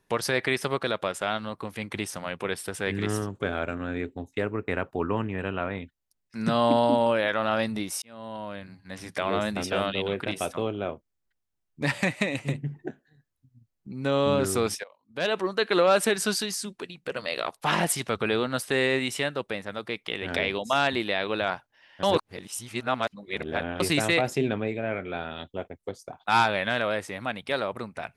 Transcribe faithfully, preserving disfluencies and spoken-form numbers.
Por C de Cristo, porque la pasada no confía en Cristo, me voy por este C de Cristo. No, pues ahora no debió confiar porque era Polonio, era la B. No, era una bendición. Necesitaba Le una están bendición y dando no vueltas para Cristo. todos lados. No, No. socio. Vea la pregunta que le voy a hacer, socio, es súper, hiper, mega fácil para que luego no esté diciendo, pensando que, que le A ver, caigo mal y le hago la. No, felicidades, nada más. No, mira, la, ¿cómo si se es tan dice? fácil, no me diga la, la, la respuesta. Ah, bueno, le voy a decir, es maniquea, le voy a preguntar.